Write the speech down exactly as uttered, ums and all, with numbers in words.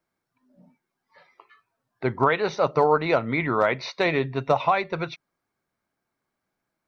The greatest authority on meteorites stated that the height of its